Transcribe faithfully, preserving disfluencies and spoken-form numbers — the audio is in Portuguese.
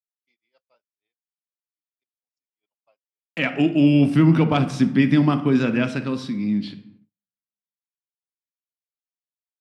É, o, o filme que eu participei tem uma coisa dessa que é o seguinte